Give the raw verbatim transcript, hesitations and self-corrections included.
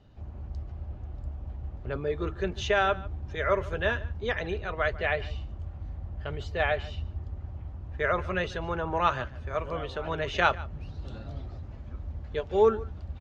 ولما يقول كنت شاب في عرفنا يعني أربعة عشر خمسة عشر، في عرفنا يسمونه مراهق، في عرفهم يسمونه شاب. يقول